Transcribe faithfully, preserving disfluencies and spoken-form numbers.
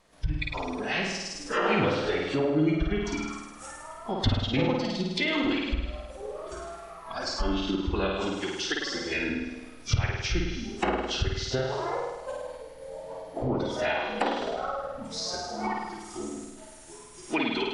Alright, I must think you're really pretty. Oh, touch me, what are you doing? I suppose you'll pull out one of your tricks again. Try to trick you, trickster. What is that? You simple-minded fool. What are you doing?